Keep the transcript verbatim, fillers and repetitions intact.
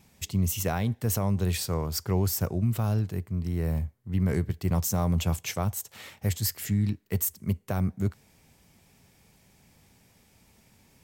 Stimmen Sie das eine, das andere ist so das grosse Umfeld, irgendwie, wie man über die Nationalmannschaft schwätzt. Hast du das Gefühl, jetzt mit dem wirklich